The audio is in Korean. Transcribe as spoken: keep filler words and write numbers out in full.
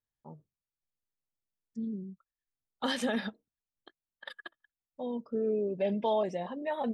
어. 음. 맞아요. 어 그 멤버 이제 한 명 한